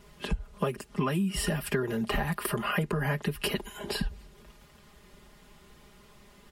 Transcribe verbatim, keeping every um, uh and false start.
like lace after an attack from hyperactive kittens.